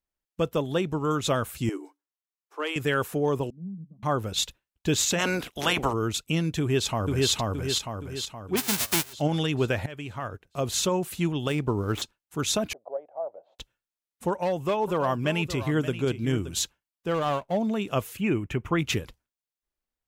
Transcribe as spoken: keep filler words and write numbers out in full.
but the laborers are few. Pray therefore the Lord of the harvest to send laborers into his harvest. His harvest. His harvest. His harvest. We can speak only with a heavy heart of so few laborers for such a great harvest. For although there are many to hear the good news, there are only a few to preach it.